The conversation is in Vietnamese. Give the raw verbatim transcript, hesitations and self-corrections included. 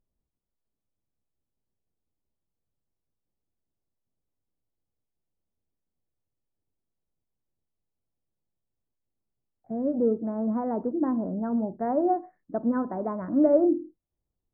Ê, được này, hay là chúng ta hẹn nhau một cái á, gặp nhau tại Đà Nẵng đi.